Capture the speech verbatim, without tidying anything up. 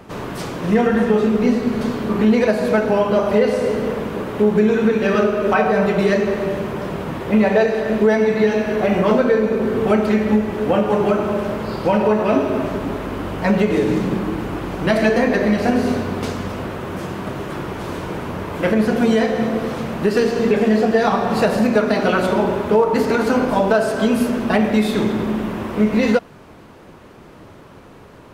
Neonatology is to clinical assessment from the face to bilirubin level five milligrams in adult two milligrams and normal value zero point three to one point one, one point one milligrams. Next लेते हैं definitions. Definition में ये है, जैसे इसकी definition जो है हम इसे असेस करते हैं कलर्स को, तो discolouration of the skins and tissue increase the